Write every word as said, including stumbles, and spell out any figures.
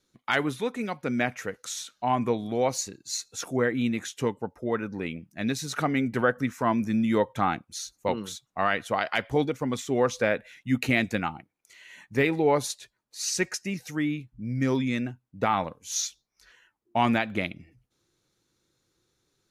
I was looking up the metrics on the losses Square Enix took reportedly, and this is coming directly from the New York Times, folks. Mm. All right, so I, I pulled it from a source that you can't deny. They lost sixty-three million dollars on that game.